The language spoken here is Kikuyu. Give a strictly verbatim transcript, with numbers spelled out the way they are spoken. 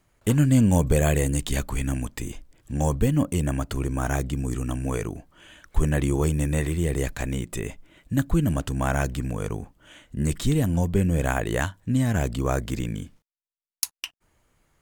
Ĩno nĩ ng'ombe ĩrarĩa nyeki hakuhĩ na mũtĩ. Ng'ombe ĩno ĩna matũrĩ ma rangi mũirũ na mwerũ. Kwĩna riũa inene rĩrĩa rĩakanĩte na kwĩna matu ma rangi mwerũ. Nyeki ĩrĩa ng'ombe ĩno ĩrarĩa nĩ ya rangi wa ngirini.